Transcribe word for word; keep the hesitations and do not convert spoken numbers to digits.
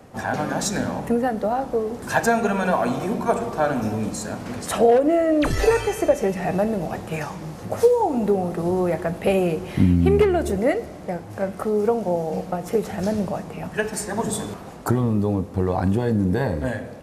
다양하게 하시네요. 등산도 하고. 가장 그러면 아, 이게 효과가 좋다는 운동이 있어요? 저는 필라테스가 제일 잘 맞는 것 같아요. 코어 운동으로 약간 배에 음. 힘 길러주는 약간 그런 거가 제일 잘 맞는 것 같아요. 필라테스 해보셨어요? 그런 운동을 별로 안 좋아했는데 네.